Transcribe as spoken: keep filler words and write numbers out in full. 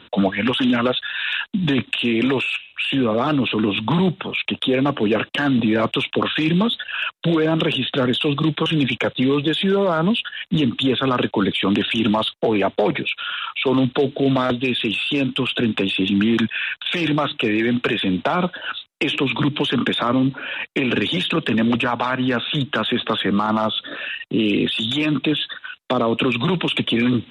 como bien lo señalas, de que los ciudadanos o los grupos que quieren apoyar candidatos por firmas puedan registrar estos grupos significativos de ciudadanos y empieza la recolección de firmas o de apoyos. Son un poco más de seiscientos treinta y seis mil firmas que deben presentar. Estos grupos empezaron el registro, tenemos ya varias citas estas semanas eh, siguientes para otros grupos que quieren